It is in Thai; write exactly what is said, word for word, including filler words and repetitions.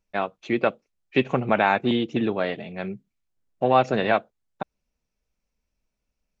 แบบชีวิตแบบชีวิตคนธรรมดาที่ที่รวยอะไรอย่างนั้นเพราะว่าส่วนใหญ่แบบ